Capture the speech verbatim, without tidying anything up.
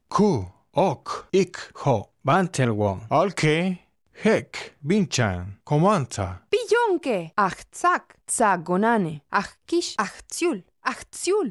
ku, ok, ik, ho, bantelwon, olke, hek, binchan, komanta. Pillonke, ach, zak, zagonane, ach, kish, ach, tsiul, ach, tsiul.